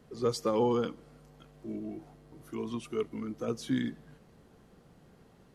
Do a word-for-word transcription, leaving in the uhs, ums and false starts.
za stavove u filozofskoj argumentaciji